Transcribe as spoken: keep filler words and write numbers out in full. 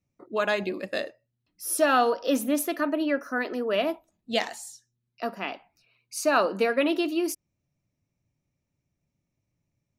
what I do with it. So is this the company you're currently with? Yes. Okay. So they're going to give you